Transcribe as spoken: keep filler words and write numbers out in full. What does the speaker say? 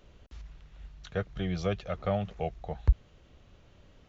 как привязать аккаунт окко